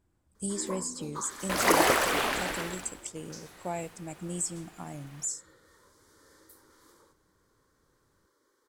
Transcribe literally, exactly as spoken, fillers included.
These residues interact catalytically required magnesium ions.